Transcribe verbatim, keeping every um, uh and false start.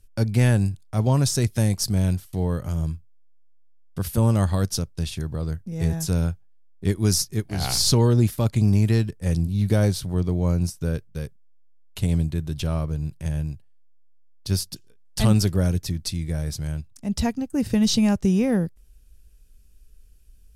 again, I want to say thanks, man, for um for filling our hearts up this year, brother. Yeah. It's uh it was it was yeah. sorely fucking needed, and you guys were the ones that that came and did the job, and and just tons and, of gratitude to you guys, man. And technically finishing out the year